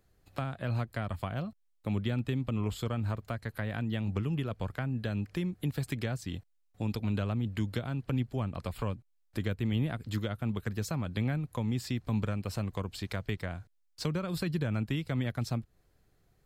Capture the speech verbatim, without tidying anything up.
L H K Rafael, kemudian tim penelusuran harta kekayaan yang belum dilaporkan, dan tim investigasi untuk mendalami dugaan penipuan atau fraud. Tiga tim ini juga akan bekerja sama dengan Komisi Pemberantasan Korupsi K P K. Saudara, usai jeda nanti kami akan sampaikan